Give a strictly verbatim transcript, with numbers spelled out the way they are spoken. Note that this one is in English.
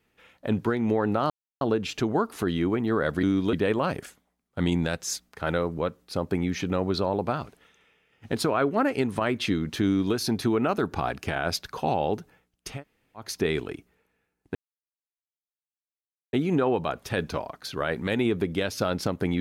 and bring more knowledge to work for you in your everyday life. I mean, that's kind of what Something You Should Know is all about. And so I want to invite you to listen to another podcast called TED Talks Daily. Now, you know about TED Talks, right? Many of the guests on Something You